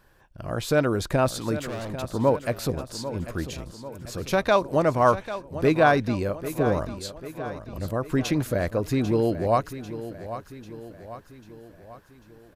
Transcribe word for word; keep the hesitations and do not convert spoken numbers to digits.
Our center is constantly center trying is constantly to promote excellence in preaching. So check out one of our Big Idea forums. One of our preaching faculty will walk